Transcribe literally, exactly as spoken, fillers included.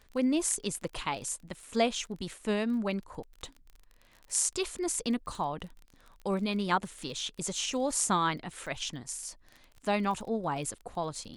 When this is the case, the flesh will be firm when cooked. Stiffness in a cod or in any other fish is a sure sign of freshness, though not always of quality.